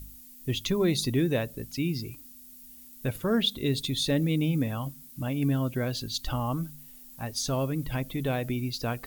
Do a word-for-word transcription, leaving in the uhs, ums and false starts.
There's two ways to do that that's easy. The first is to send me an email. My email address is tom at solving type two diabetes dot